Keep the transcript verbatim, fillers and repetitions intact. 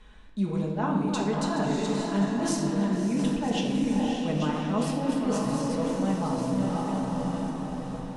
You will allow me to return and listen with renewed pleasure when my household business is off my mind.